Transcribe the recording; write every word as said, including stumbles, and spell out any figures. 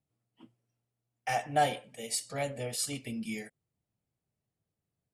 At night they spread their sleeping gear.